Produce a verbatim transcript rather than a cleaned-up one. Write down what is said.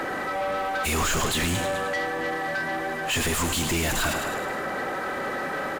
Et aujourd'hui, je vais vous guider à travers.